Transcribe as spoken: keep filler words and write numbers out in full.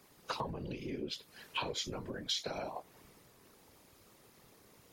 commonly used house numbering style.